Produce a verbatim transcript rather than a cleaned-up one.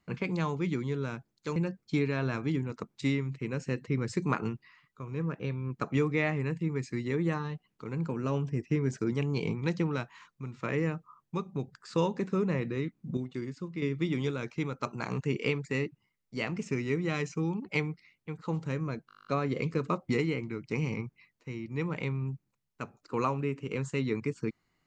khác nhau. Ví dụ như là trong nó chia ra là ví dụ là tập gym thì nó sẽ thiên về sức mạnh, còn nếu mà em tập yoga thì nó thiên về sự dẻo dai, còn đánh cầu lông thì thiên về sự nhanh nhẹn. Nói chung là mình phải ờ, mất một số cái thứ này để bù trừ cái số kia. Ví dụ như là khi mà tập nặng thì em sẽ giảm cái sự dẻo dai xuống, em em không thể mà co giãn cơ bắp dễ dàng được chẳng hạn. Thì nếu mà em tập cầu lông đi thì em xây dựng cái sự